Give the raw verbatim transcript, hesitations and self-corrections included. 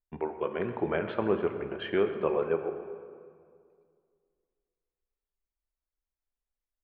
El desenvolupament comença amb la germinació de la llavor.